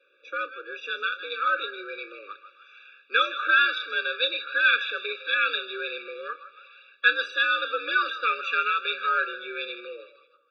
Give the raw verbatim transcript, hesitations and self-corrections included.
Trumpeter shall not be heard in you anymore. No craftsman of any craft shall be found in you anymore, and the sound of a millstone shall not be heard in you anymore.